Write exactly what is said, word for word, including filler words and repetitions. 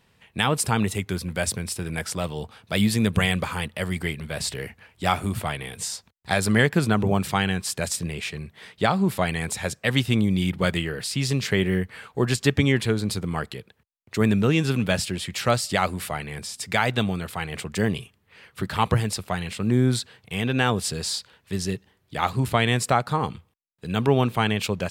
Now it's time to take those investments to the next level by using the brand behind every great investor, Yahoo Finance. As America's number one finance destination, Yahoo Finance has everything you need, whether you're a seasoned trader or just dipping your toes into the market. Join the millions of investors who trust Yahoo Finance to guide them on their financial journey. For comprehensive financial news and analysis, visit yahoo finance dot com, the number one financial destination.